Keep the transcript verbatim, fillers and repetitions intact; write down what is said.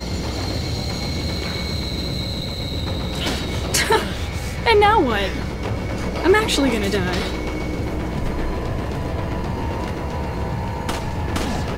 And now what? I'm actually gonna die.